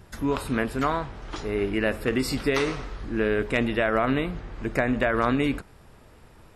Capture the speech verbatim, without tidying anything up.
Course maintenant, et il a félicité le candidat Romney. Le candidat Romney